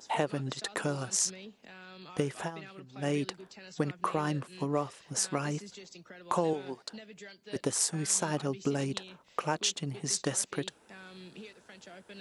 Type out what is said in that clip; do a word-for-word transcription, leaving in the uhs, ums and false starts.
heaven-did curse. They found him made when crime for wrath was rife, cold, with the suicidal blade clutched in his desperate